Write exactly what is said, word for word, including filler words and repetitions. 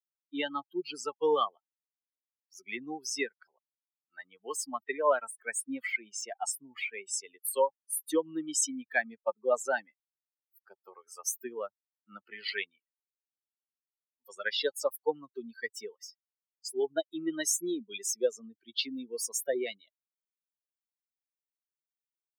и она тут же запылала. Взглянув в зеркало, на него смотрело раскрасневшееся, оснувшееся лицо с темными синяками под глазами, в которых застыло напряжение. Возвращаться в комнату не хотелось, словно именно с ней были связаны причины его состояния.